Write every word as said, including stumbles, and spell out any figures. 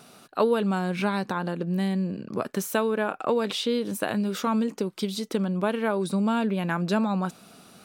أول ما رجعت على لبنان وقت الثورة أول شيء سألني شو عملت وكيف جيتي من برا وزمال يعني عم جمعوا